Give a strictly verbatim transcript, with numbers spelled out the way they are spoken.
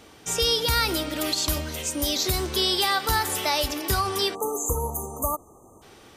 Я не грущу, снежинки, я вас таить в дом не пущу.